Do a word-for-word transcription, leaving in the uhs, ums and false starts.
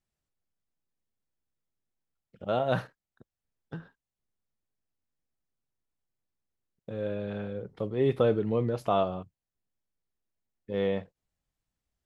اه. آه، طب ايه، طيب المهم يا اسطى. ايه؟